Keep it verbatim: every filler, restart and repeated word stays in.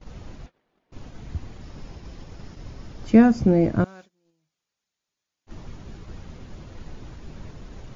частные армии.